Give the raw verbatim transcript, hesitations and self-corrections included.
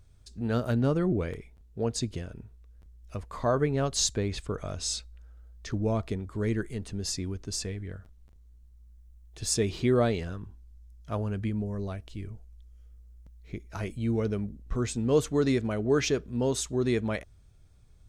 No, another way, once again, of carving out space for us to walk in greater intimacy with the Savior. To say, here I am. I want to be more like you. He, I, you are the person most worthy of my worship, most worthy of my